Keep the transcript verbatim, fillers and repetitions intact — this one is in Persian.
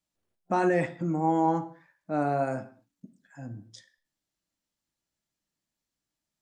بله ما اه، ام،